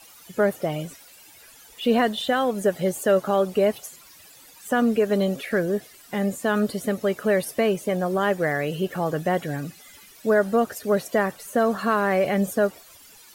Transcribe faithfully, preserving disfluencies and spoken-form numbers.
Birthdays. She had shelves of his so-called gifts, some given in truth, and some to simply clear space in the library he called a bedroom, where books were stacked so high and so